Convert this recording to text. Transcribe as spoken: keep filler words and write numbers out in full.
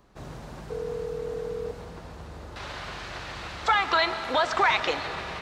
Franklin, what's cracking?